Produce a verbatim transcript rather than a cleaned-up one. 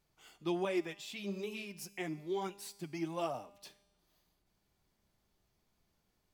the way that she needs and wants to be loved.